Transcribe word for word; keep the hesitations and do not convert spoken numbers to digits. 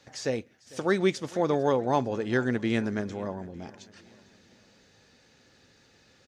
say three weeks before the Royal Rumble that you're going to be in the Men's Royal Rumble match.